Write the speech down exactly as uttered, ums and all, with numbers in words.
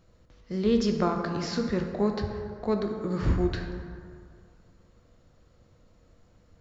леди баг и супер кот кодгфуд